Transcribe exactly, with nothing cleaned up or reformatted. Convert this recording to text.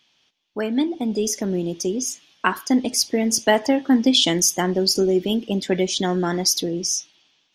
Women in these communities often experience better conditions than those living in traditional monasteries.